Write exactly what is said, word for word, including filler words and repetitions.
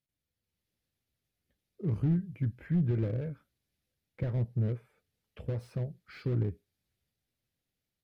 Rue du Puy de l'Air, quarante-neuf, trois cents Cholet